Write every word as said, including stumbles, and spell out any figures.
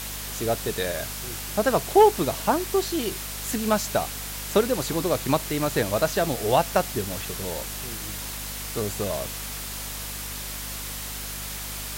違ってて、例えばコープが半年過ぎました、それでも仕事が決まっていません、私はもう終わったって思う人と、そうそう